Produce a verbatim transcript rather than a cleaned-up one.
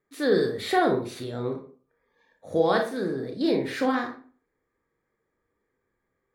字盛行，活字印刷。